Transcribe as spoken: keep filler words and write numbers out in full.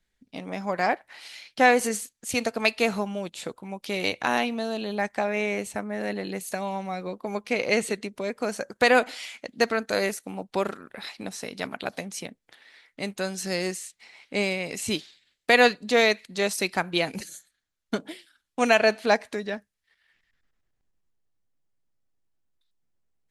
en mejorar, que a veces siento que me quejo mucho, como que, ay, me duele la cabeza, me duele el estómago, como que ese tipo de cosas, pero de pronto es como por, ay, no sé, llamar la atención. Entonces, eh, sí, pero yo, yo estoy cambiando. Una red flag tuya.